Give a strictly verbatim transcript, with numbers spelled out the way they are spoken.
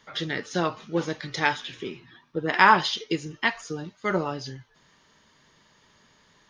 Production itself was a catastrophe, but the ash is an excellent fertilizer.